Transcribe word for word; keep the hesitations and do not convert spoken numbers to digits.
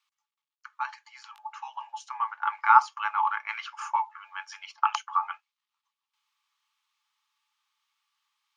Alte Dieselmotoren musste man mit einem Gasbrenner oder Ähnlichem vorglühen, wenn sie nicht ansprangen.